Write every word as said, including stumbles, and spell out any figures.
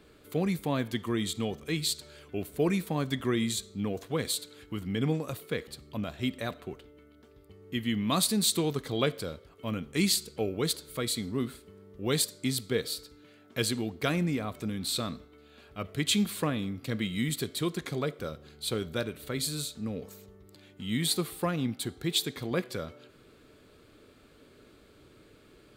forty-five degrees northeast or forty-five degrees northwest with minimal effect on the heat output. If you must install the collector on an east or west facing roof, west is best, as it will gain the afternoon sun. A pitching frame can be used to tilt the collector so that it faces north. Use the frame to pitch the collector